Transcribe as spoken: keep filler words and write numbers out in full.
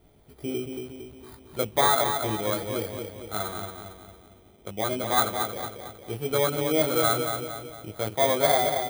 to the bottom feeder right here. Uh, the one in the bottom. This is the one in the end of the run. You can follow that.